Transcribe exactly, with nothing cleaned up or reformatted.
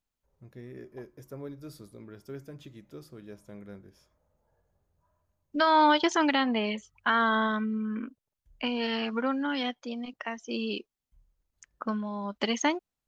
Ok, eh, eh, están bonitos sus nombres. ¿Todavía están chiquitos o ya están grandes? No, ya son grandes. Am, eh, Bruno ya tiene casi como tres años.